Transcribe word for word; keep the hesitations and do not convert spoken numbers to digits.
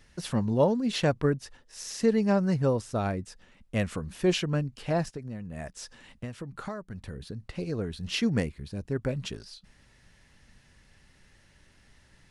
from lonely shepherds sitting on the hillsides, and from fishermen casting their nets, and from carpenters and tailors and shoemakers at their benches.